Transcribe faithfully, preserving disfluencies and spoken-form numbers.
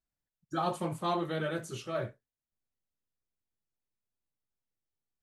Diese Art von Farbe wäre der letzte Schrei.